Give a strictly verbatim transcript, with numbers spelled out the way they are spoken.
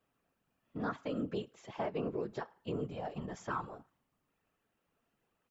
Nothing beats having rojak India in the summer.